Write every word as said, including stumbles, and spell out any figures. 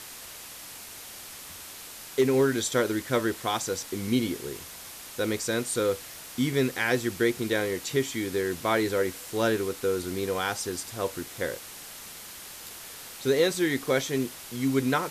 in order to start the recovery process immediately. Does that make sense? So even as you're breaking down your tissue, their body is already flooded with those amino acids to help repair it. So the answer to your question, you would not